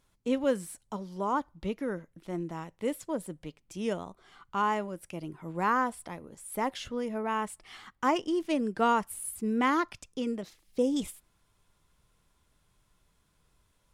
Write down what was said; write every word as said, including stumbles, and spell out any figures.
It was a lot bigger than that. This was a big deal. I was getting harassed. I was sexually harassed. I even got smacked in the face.